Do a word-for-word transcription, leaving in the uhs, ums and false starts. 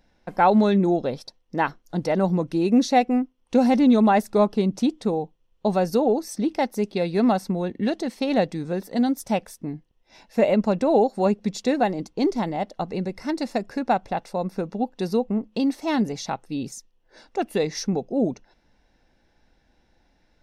Gaumol Norecht. Na, und dennoch mo gegenchecken? Du hätten jo meist gar kein Tito. Aber so slickert sich ja jümmers mol lütte Fehlerdüvels in uns Texten. Für Empordoch, wo ich bütstöbern ins Internet, ob in bekannte Verköperplattform für bruckte Socken in Fernsehschab wies. Dat seh ich schmuck gut.